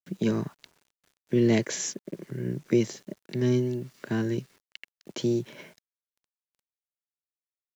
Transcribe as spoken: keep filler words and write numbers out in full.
your relax with tea